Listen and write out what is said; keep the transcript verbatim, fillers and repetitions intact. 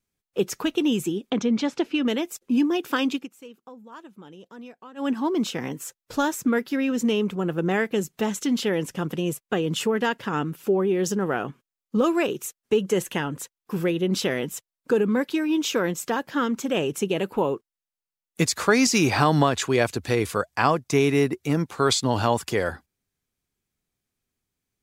It's quick and easy, and in just a few minutes, you might find you could save a lot of money on your auto and home insurance. Plus, Mercury was named one of America's best insurance companies by Insure dot com four years in a row. Low rates, big discounts, great insurance. Go to Mercury Insurance dot com today to get a quote. It's crazy how much we have to pay for outdated, impersonal healthcare.